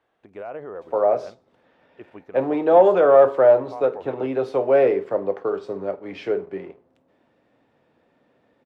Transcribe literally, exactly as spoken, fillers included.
to get out of here every for us. Then, if we can and we know there are friends that can lead us away from the person that we should be.